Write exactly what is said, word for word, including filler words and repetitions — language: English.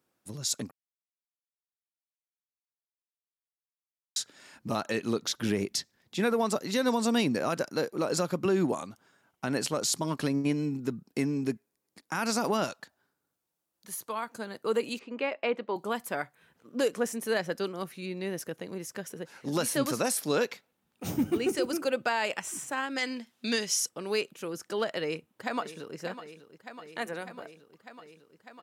and but it looks great. Do you know the ones? Do you know the ones I mean? I don't, like, it's like a blue one, and it's like sparkling in the in the. How does that work? The sparkling. Oh, that you can get edible glitter. Look, listen to this. I don't know if you knew this, because I think we discussed this. Listen was, to this. Look. Lisa was going to buy a salmon mousse on Waitrose, glittery. How much was it, Lisa? How much was it? How much? I don't know. How much? How much? How much?